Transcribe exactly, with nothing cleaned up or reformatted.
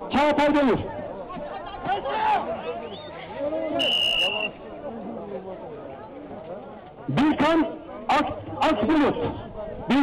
Çağatay Demir. Birkan Ak Akbulut.